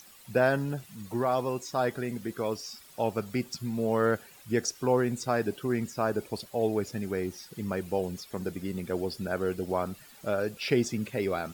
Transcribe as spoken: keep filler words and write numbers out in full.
then gravel cycling because of a bit more the exploring side, the touring side that was always anyways in my bones from the beginning. I was never the one uh, chasing K O M.